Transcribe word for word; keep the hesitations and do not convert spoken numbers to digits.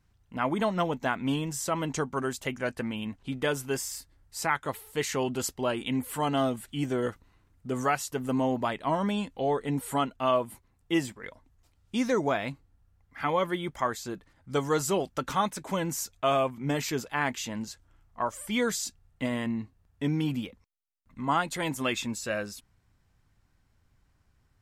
Now, we don't know what that means. Some interpreters take that to mean he does this sacrificial display in front of either the rest of the Moabite army or in front of Israel. Either way, however you parse it, the result, the consequence of Mesha's actions are fierce and immediate. My translation says,